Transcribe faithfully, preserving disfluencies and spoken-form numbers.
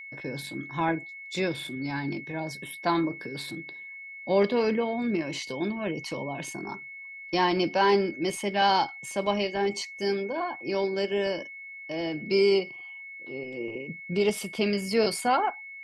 Yapıyorsun, harcıyorsun, yani, biraz üstten bakıyorsun. Orada öyle olmuyor işte, onu öğretiyorlar sana. Yani, ben mesela sabah evden çıktığımda yolları, eee, bir, eee, birisi temizliyorsa